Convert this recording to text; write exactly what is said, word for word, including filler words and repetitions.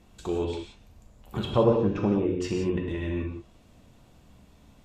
schools. It was published in twenty eighteen in